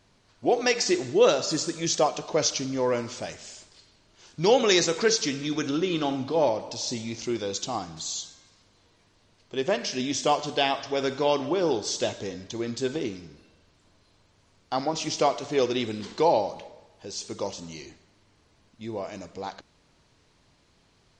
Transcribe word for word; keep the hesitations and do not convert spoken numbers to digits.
What makes it worse is that you start to question your own faith. Normally, as a Christian, you would lean on God to see you through those times. But eventually, you start to doubt whether God will step in to intervene. And once you start to feel that even God has forgotten you, you are in a black